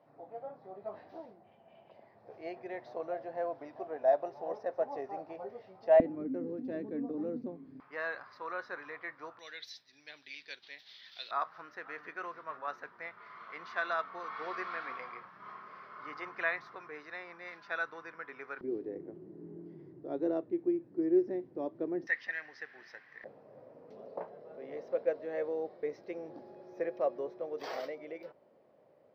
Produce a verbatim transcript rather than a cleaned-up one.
तो A grade solar जो है वो बिल्कुल रिलायबल सोर्स है परचेजिंग की, चाहे इन्वर्टर हो चाहे कंट्रोलर्स हो या सोलर से रिलेटेड जो प्रोडक्ट्स जिनमें हम डील करते हैं आप हमसे बेफिक्र होकर मंगवा सकते हैं। इंशाल्लाह आपको दो दिन में मिलेंगे। ये जिन क्लाइंट्स को हम भेज रहे हैं इन्हें इंशाल्लाह दो दिन में डिलीवर भी हो जाएगा। तो अगर आपकी कोई क्वेरीज हैं तो आप कमेंट सेक्शन में मुझसे पूछ सकते हैं। तो ये इस वक्त जो है वो पेस्टिंग सिर्फ आप दोस्तों को दिखाने के लिए